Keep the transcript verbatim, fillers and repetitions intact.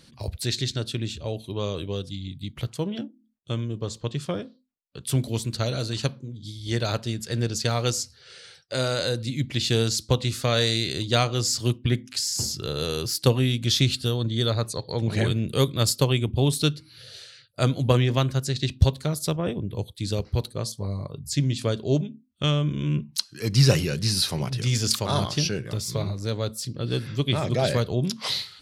Hauptsächlich natürlich auch über, über die, die Plattform hier, ähm, über Spotify. Zum großen Teil. Also ich habe, jeder hatte jetzt Ende des Jahres äh, die übliche Spotify-Jahresrückblicks-Story-Geschichte äh, und jeder hat es auch irgendwo okay. in irgendeiner Story gepostet. Ähm, und bei mir waren tatsächlich Podcasts dabei und auch dieser Podcast war ziemlich weit oben. Ähm, äh, dieser hier, dieses Format hier. Dieses Format ah, hier. Schön, ja. Das war sehr weit, also wirklich, ah, wirklich weit oben.